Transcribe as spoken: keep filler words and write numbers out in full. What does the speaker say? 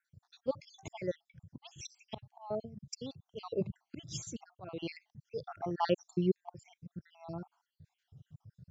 Looking at it, which Singaporean did yeah, which Singaporean did not like to use as an admirer?